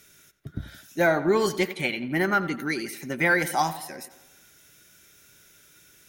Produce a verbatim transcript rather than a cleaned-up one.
There are rules dictating minimum degrees for the various officers.